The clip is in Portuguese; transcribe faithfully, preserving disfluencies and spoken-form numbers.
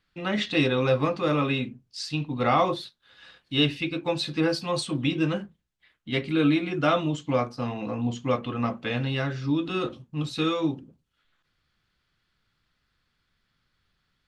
na esteira. Eu levanto ela ali cinco graus e aí fica como se tivesse numa subida, né? E aquilo ali lhe dá musculação, a musculatura na perna e ajuda no seu.